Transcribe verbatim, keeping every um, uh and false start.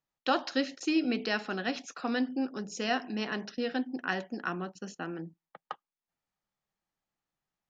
Dort trifft sie mit der von rechts kommenden und sehr mäandrierenden alten Ammer zusammen.